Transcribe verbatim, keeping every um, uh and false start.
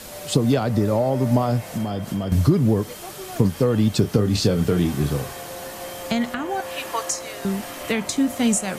So yeah, I did all of my my my good work from thirty to thirty-seven, thirty-eight years old. And I want people to, there are two things that